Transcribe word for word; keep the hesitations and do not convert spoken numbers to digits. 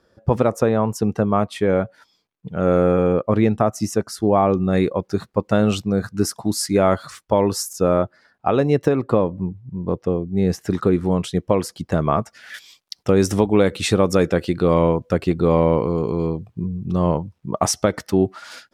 powracającym temacie orientacji seksualnej, o tych potężnych dyskusjach w Polsce, ale nie tylko, bo to nie jest tylko i wyłącznie polski temat. To jest w ogóle jakiś rodzaj takiego, takiego no, aspektu